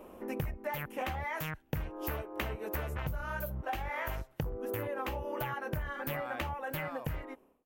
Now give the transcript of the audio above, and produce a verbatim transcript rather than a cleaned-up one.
to get that cash. Detroit players just love to blast. We spend a whole lot of time in the ball and in the city.